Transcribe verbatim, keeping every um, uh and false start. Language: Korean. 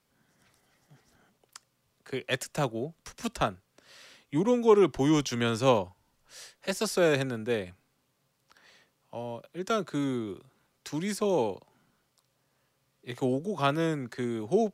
그 애틋하고 풋풋한 요런 거를 보여주면서 했었어야 했는데 어 일단 그 둘이서 이렇게 오고 가는 그 호흡